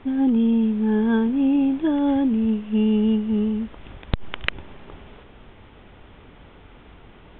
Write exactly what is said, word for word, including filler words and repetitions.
何何何